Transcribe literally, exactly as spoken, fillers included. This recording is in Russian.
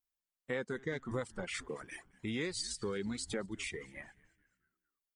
Это как в автошколе. Есть стоимость обучения.